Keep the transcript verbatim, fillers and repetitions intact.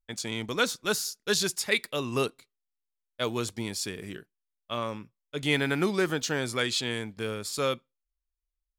nineteen. But let's let's let's just take a look at what's being said here. Um, again, in the New Living Translation, the sub